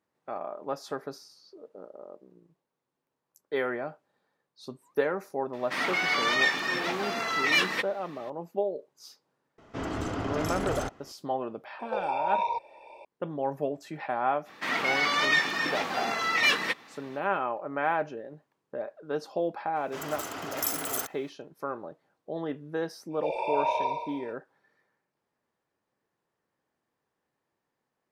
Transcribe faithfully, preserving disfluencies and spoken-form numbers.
uh, less surface um, area. So therefore, the less surface area will increase the amount of volts. Remember that. The smaller the pad, the more volts you have going into that pad. So now, imagine that this whole pad is not connected to the patient firmly. Only this little portion here